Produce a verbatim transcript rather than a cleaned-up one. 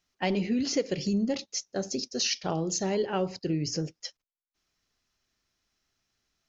Eine Hülse verhindert, dass sich das Stahlseil aufdröselt.